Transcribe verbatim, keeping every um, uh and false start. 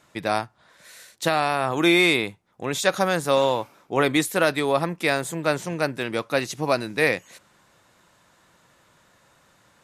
입니다. 자, 우리 오늘 시작하면서 올해 미스터 라디오와 함께한 순간순간들 몇 가지 짚어봤는데